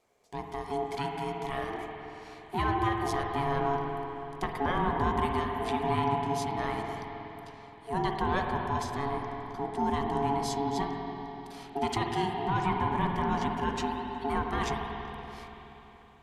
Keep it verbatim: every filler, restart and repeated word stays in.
Bytový triky trák, jen tak zaběhám, tak málo dobrega v življenju tu se najde. I onda to lako postane kultura doline suza, gdje čak i Božja dobrota može proći neopažena.